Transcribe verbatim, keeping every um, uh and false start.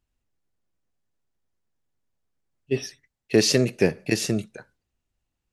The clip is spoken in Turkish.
Kes- Kesinlikle, kesinlikle.